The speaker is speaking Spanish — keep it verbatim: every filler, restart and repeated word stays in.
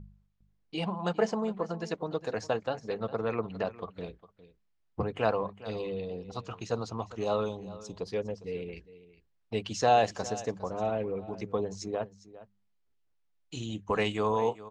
Y es- me parece muy importante ese punto que resaltas de no perder la humildad, porque, porque claro, eh, nosotros quizás nos hemos criado en situaciones de, de quizá escasez temporal o algún tipo de necesidad, y por ello